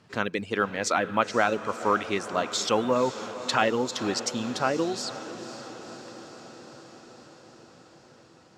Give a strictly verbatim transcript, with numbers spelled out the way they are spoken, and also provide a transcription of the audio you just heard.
kind of been hit or miss. I've much rather preferred his like solo titles to his team titles.